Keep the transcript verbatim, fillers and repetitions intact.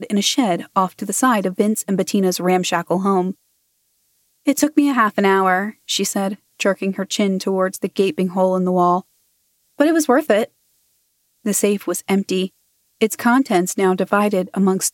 in a shed off to the side of Vince and Bettina's ramshackle home. "It took me a half an hour," she said, jerking her chin towards the gaping hole in the wall. "But it was worth it." The safe was empty, its contents now divided amongst